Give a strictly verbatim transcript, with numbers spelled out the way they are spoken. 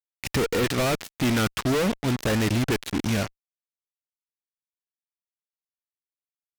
Edward die Natur und seine Liebe zu ihr.